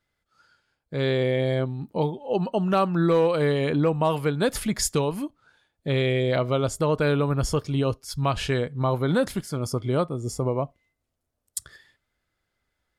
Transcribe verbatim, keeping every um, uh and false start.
אמנם לא, לא מרוול נטפליקס טוב, אבל הסדרות האלה לא מנסות להיות מה שמרוול נטפליקס מנסות להיות, אז זה סבבה.